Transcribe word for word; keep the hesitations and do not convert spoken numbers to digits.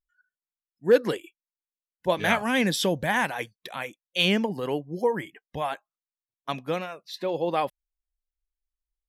Ridley. But yeah. Matt Ryan is so bad, I, I am a little worried. But I'm going to still hold out